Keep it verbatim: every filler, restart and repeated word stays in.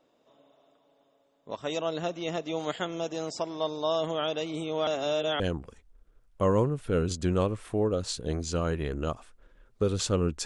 وخير الهدي هدي محمد صلى الله عليه وآله. Family. Our own affairs do not afford us anxiety enough. Let us undertake